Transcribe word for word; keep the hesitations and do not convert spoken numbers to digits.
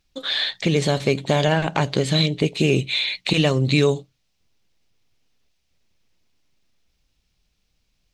que les afectara a toda esa gente que, que la hundió.